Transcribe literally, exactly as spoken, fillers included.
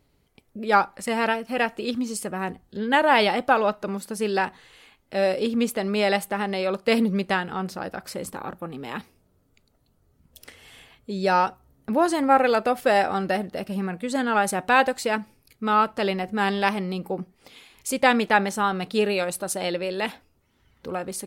Ja se herätti ihmisissä vähän närää ja epäluottamusta, sillä ö, ihmisten mielestä hän ei ollut tehnyt mitään ansaitakseen sitä arvonimeä. Ja vuosien varrella Toffe on tehnyt ehkä hieman kyseenalaisia päätöksiä. Mä ajattelin, että mä en lähde niin kuin sitä, mitä me saamme kirjoista selville tulevissa